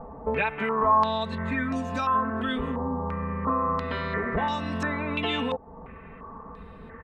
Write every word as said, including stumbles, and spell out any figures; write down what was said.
After all that you've gone through, the one thing you hope